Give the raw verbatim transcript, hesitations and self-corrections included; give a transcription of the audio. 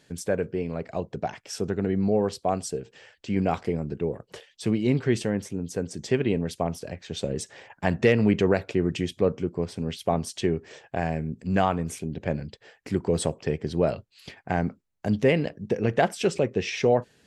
instead of being like out the back. So they're going to be more responsive to you knocking on the door. So we increase our insulin sensitivity in response to exercise, and then we directly reduce blood glucose in response to um, non-insulin dependent glucose uptake as well. Um, and then th- like that's just like the short